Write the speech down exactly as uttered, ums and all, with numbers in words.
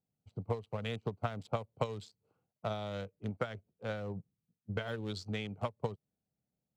Washington Post, Financial Times, HuffPost. Uh, in fact, uh, Barry was named HuffPost